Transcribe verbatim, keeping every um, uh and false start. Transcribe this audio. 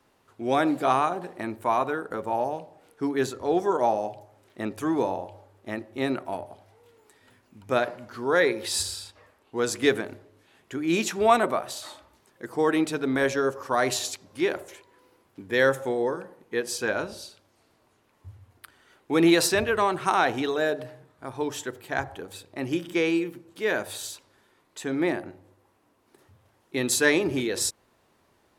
one God and Father of all, who is over all and through all and in all. But grace was given to each one of us according to the measure of Christ's gift. Therefore, it says, when he ascended on high, he led a host of captives, and he gave gifts to men. In saying he ascended,